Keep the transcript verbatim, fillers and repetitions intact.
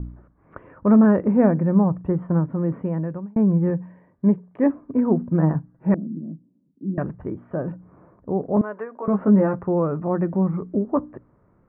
Och de här högre matpriserna som vi ser nu, de hänger ju mycket ihop med högre elpriser. Och, och när du går och funderar på var det går åt